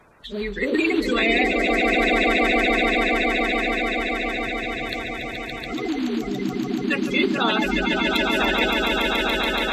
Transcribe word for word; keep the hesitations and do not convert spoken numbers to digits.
Do you really enjoy it? The